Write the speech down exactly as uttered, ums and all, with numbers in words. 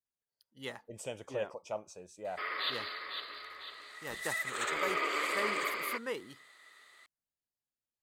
Yeah. In terms of clear-cut yeah. chances, yeah. Yeah. Yeah, definitely. But they, they, for me,